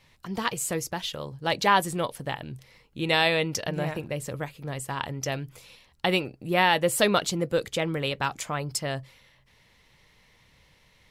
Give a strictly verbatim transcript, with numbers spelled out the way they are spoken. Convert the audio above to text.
And that is so special. Like, jazz is not for them, you know, and, and yeah. I think they sort of recognise that. And um, I think, yeah, there's so much in the book generally about trying to